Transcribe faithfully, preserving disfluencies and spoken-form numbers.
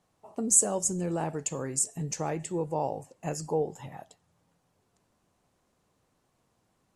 themselves in their laboratories and tried to evolve as Gold had.